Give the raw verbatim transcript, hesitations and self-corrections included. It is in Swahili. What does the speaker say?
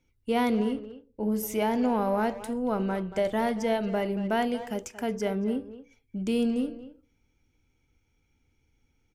yaani uhusiano wa watu wa madaraja mbalimbali katika jamii, dini,